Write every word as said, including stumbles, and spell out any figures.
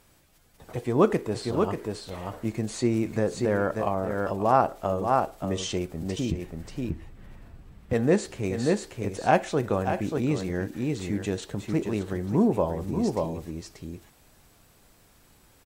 If you look at this, if you look at this saw, you can see that see there that are there a lot of, lot of misshapen, misshapen teeth. teeth. In this case, in this case, it's actually going it's to be easier, to, be easier to just completely, to just completely remove all of these, all of these teeth.